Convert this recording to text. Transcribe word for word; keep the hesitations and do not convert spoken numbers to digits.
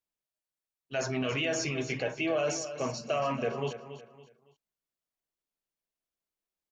Las minorías significativas constaban de rusos.